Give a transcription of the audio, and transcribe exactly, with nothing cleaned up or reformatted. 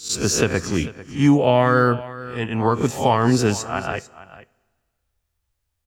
specifically. You are, and work with farms as I, I